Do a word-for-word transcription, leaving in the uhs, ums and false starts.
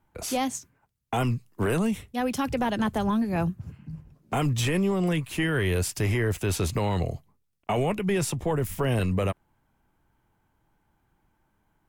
Yes. I'm really? Yeah, we talked about it not that long ago. I'm genuinely curious to hear if this is normal. I want to be a supportive friend, but I'm